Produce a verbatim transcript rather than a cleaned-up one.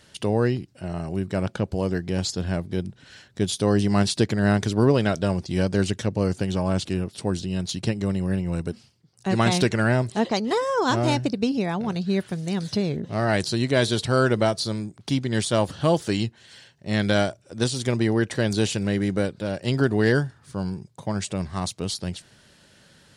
story. Uh, we've got a couple other guests that have good good stories. You mind sticking around? Because we're really not done with you. There's a couple other things I'll ask you towards the end, so you can't go anywhere anyway, but okay. You mind sticking around? Okay. No, I'm uh, happy to be here. I want to hear from them, too. All right. So you guys just heard about some keeping yourself healthy, and uh, this is going to be a weird transition maybe, but uh, Ingrid Weir from Cornerstone Hospice, thanks.